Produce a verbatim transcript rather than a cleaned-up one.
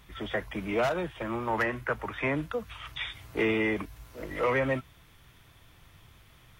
sus actividades en un noventa por ciento. Eh, obviamente